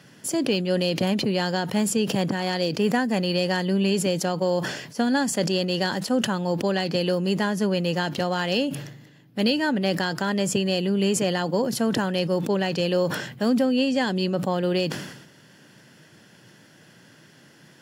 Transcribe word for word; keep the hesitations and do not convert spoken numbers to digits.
စစ်တွေမျိုးနဲ့ဗျိုင်းဖြူရွာကဖမ်းဆီးခံထားရတဲ့ဒေသခံတွေကလူ၄၀ကျော်ကိုဇွန်လ၁၁ရက်နေ့ကအချုပ်ထောင်ကိုပို့လိုက်တယ်လို့မိသားစုဝင်တွေကပြောပါတယ်။မနေ့ကမနေ့ကကားနဲ့စီးနဲ့လူ၄၀လောက်ကိုအချုပ်ထောင်တွေကိုပို့လိုက်တယ်လို့လုံခြုံရေးရအမည်မဖော်လို့တဲ့